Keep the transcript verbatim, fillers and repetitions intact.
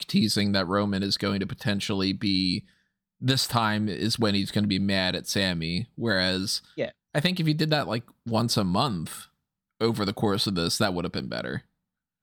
teasing that Roman is going to potentially be, this time is when he's going to be mad at Sami. Whereas yeah. I think if he did that like once a month over the course of this, that would have been better.